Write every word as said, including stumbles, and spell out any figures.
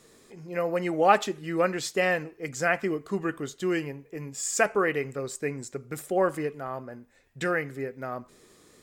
you know, when you watch it, you understand exactly what Kubrick was doing in, in separating those things, the before Vietnam and during Vietnam.